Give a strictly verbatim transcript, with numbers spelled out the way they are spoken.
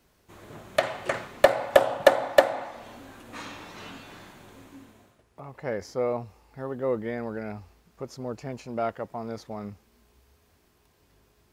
Okay, so here we go again. We're going to put some more tension back up on this one.